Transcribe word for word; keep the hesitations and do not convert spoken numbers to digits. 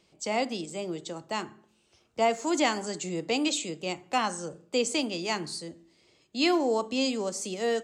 在地认为较大。该副将是全本的修改，加入对新的样式，有我比如十二